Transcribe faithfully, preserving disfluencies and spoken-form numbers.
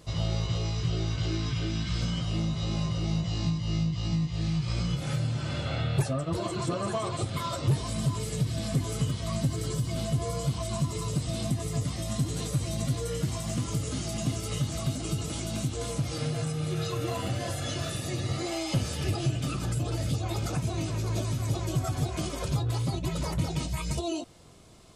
Turn them up, turn them up.